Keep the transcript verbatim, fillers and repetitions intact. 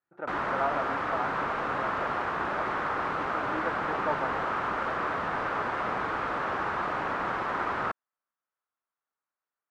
trepitjarà la vista antes de la després del Vallès.